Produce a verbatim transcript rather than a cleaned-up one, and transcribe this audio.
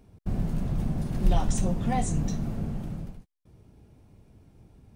Luxor Crescent.